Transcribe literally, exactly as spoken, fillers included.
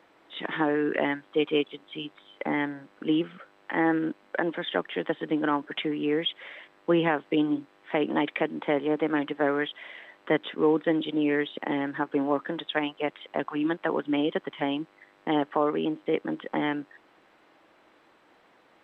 how um, state agencies um, leave um, infrastructure. This has been going on for two years. We have been fighting. I couldn't tell you the amount of hours that roads engineers um, have been working to try and get agreement that was made at the time uh, for reinstatement. Um,